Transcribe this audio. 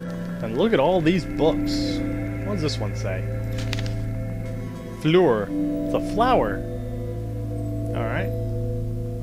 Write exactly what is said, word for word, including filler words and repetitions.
And look at all these books. What does this one say? Fleur. It's a flower. Alright.